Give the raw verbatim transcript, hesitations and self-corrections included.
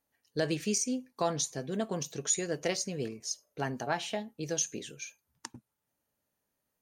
L'edifici consta d'una construcció de tres nivells, planta baixa i dos pisos.